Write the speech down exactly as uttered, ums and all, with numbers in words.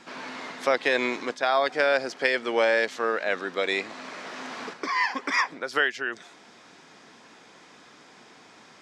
Fucking Metallica has paved the way for everybody. That's very true.